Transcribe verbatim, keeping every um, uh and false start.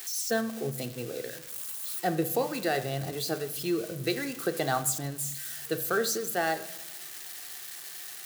Some will thank me later. And before we dive in, I just have a few very quick announcements. The first is that